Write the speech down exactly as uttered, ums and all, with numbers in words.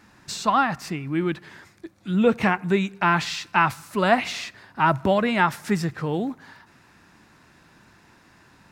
society. We would look at the our, our flesh, our body, our physical,